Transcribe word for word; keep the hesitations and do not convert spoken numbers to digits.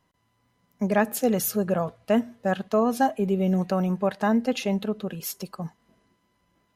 Grazie alle sue grotte, Pertosa è divenuta un importante centro turistico.